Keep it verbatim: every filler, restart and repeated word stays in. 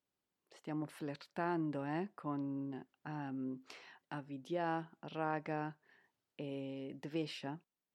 Stiamo flirtando, eh, con um, avidya, raga e dvesha.